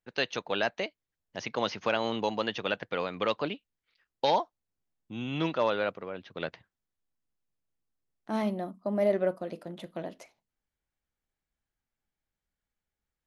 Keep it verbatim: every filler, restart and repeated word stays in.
de chocolate, así como si fuera un bombón de chocolate, pero en brócoli, o nunca volver a probar el chocolate. Ay, no, comer el brócoli con chocolate.